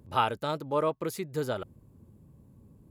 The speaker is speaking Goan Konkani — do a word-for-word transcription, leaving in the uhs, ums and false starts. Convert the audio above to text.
भारतांत बरो प्रसिद्ध जाला.